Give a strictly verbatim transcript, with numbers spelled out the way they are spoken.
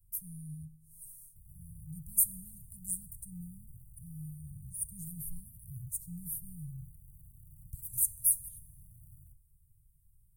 de ne pas savoir exactement euh, ce que je veux faire, et ce qui me fait euh, pas forcément sourire.